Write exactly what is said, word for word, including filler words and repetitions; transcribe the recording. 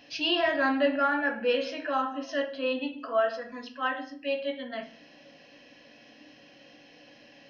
She has undergone a basic officer training course and has participated in a